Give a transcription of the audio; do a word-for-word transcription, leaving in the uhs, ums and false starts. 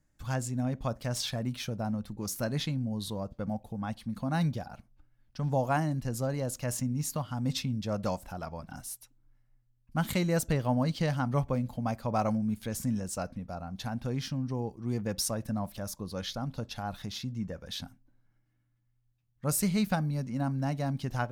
تو هزینه‌های پادکست شریک شدن و تو گسترش این موضوعات به ما کمک میکنن گرم، چون واقعا انتظاری از کسی نیست و همه چی اینجا داوطلبانه است. من خیلی از پیغامایی که همراه با این کمک ها برامون میفرستین لذت میبرم. چند تاییشون رو روی وبسایت ناوکست گذاشتم تا چرخشی دیده بشن. راستی حیفم میاد اینم نگم که تقریبا